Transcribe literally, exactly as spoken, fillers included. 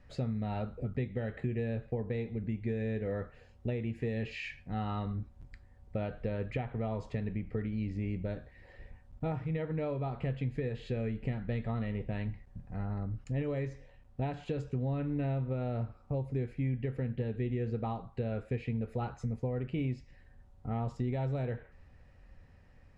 some uh, a big barracuda for bait would be good, or ladyfish. Um, but uh, Jack Crevalles tend to be pretty easy, but uh, you never know about catching fish, so you can't bank on anything. Um, anyways, that's just one of uh, hopefully a few different uh, videos about uh, fishing the flats in the Florida Keys. I'll see you guys later.